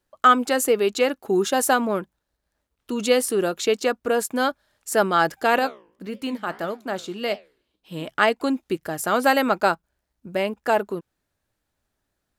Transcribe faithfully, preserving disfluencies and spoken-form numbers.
आमच्या सेवेचेर खूश आसा म्हूण. तुजे सुरक्षेचे प्रस्न समाधकारक रितीन हाताळूंक नाशिल्ले हें आयकून पिकासांव जालें म्हाका. बँक कारकून